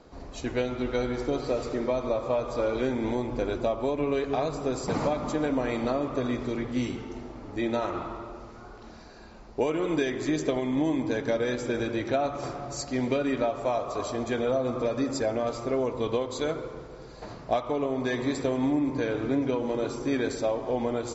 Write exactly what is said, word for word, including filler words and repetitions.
Și pentru că Hristos s-a schimbat la față în muntele Taborului, astăzi se fac cele mai înalte liturghii din an. Oriunde există un munte care este dedicat schimbării la față și în general în tradiția noastră ortodoxă, acolo unde există un munte lângă o mănăstire sau o mănăstire